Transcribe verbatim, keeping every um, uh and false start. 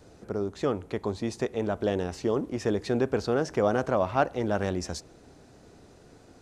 Producción, que consiste en la planeación y selección de personas que van a trabajar en la realización.